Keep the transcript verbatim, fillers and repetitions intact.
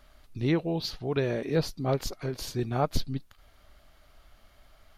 Neros wurde er erstmals als Senatsmitglied